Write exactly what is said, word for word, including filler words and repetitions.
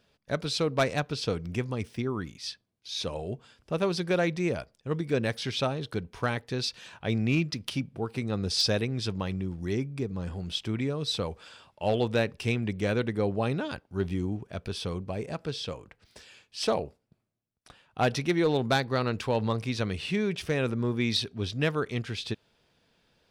episode by episode and give my theories. So, thought that was a good idea. It'll be good exercise, good practice. I need to keep working on the settings of my new rig in my home studio, so all of that came together to go, why not review episode by episode? So, uh, to give you a little background on twelve Monkeys, I'm a huge fan of the movies, was never interested